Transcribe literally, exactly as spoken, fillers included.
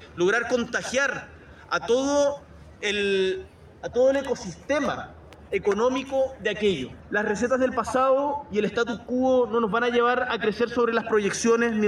lograr contagiar a todo el, a todo el ecosistema económico de aquello. Las recetas del pasado y el status quo no nos van a llevar a crecer sobre las proyecciones ni